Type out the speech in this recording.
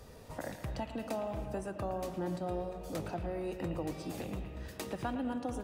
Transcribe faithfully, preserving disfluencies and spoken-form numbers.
For technical, physical, mental, recovery, and goalkeeping. The fundamentals of